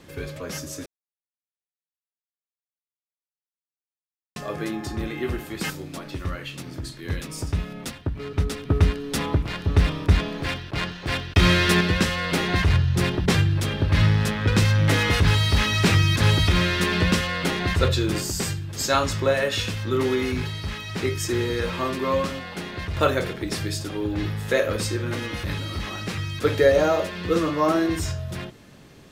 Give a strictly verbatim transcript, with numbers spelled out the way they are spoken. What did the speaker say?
First place in Sydney. I've been to nearly every festival my generation has experienced. Such as Soundsplash, Little Weed, X-Air, Homegrown, Parihaka Peace Festival, Fat oh seven and oh nine. Big Day Out, Rhythm and Vines,